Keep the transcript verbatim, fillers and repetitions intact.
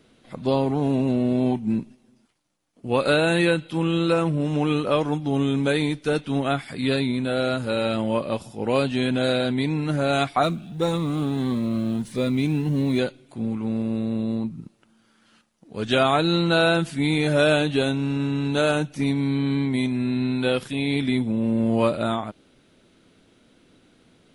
يحضرون وآية لهم الأرض الميتة أحييناها وأخرجنا منها حبا فمنه يأكلون وجعلنا فيها جنات من نخيل وأعناب